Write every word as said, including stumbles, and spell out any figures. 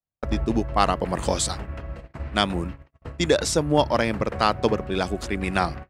di tubuh para pemerkosa. Namun, tidak semua orang yang bertato berperilaku kriminal.